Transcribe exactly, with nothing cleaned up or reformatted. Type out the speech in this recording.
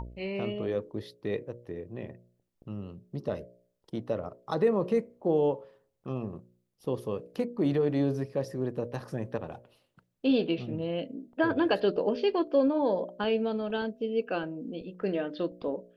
ちゃんと訳して、だってね、うん、みたい。聞いたら、あ、でも結構、うん、そうそう、結構いろいろ融通聞かせてくれた、たくさん言ったから。いいですね。だ、なんかちょっとお仕事の合間のランチ時間に行くにはちょっと